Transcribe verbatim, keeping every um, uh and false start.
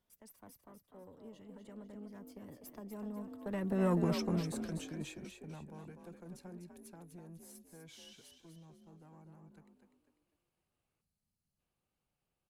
Ministerstwa Sportu, jeżeli chodzi o modernizację stadionu, które były ogłoszone. No, skończyły się już nabory do końca lipca, więc też wspólnota dała nam taki